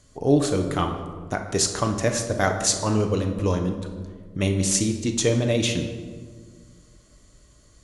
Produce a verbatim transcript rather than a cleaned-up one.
will also come that this contest about this honourable employment may receive determination.